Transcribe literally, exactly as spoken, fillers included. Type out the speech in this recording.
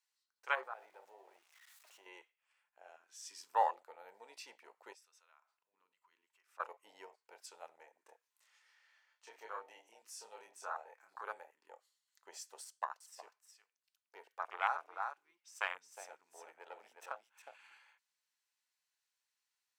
Tra i vari lavori che eh, si svolgono nel municipio, questo sarà uno di quelli che farò io personalmente. Cercherò di insonorizzare ancora meglio questo spazio per parlarvi senza rumori della vita.